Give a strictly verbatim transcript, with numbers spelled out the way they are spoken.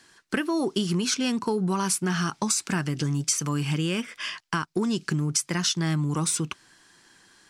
Prvou ich myšlienkou bola snaha ospravedlniť svoj hriech a uniknúť strašnému rozsudku.